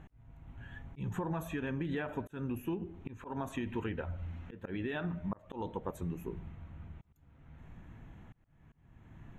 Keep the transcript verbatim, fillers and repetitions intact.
Informazioaren bila jotzen duzu informazio iturrira, eta bidean Bartolo topatzen duzu.